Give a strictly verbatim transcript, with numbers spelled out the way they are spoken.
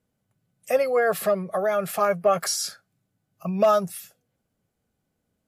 anywhere from around five bucks a month